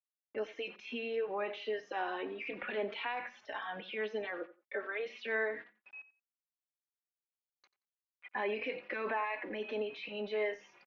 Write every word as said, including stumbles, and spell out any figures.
You'll see T, which is uh, you can put in text. Um, here's an er eraser. Uh, you could go back, make any changes.